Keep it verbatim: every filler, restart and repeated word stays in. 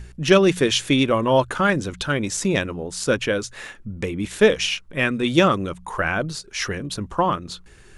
Jellyfish feed on all kinds of tiny sea animals such as baby fish and the young of crabs, shrimps, and prawns.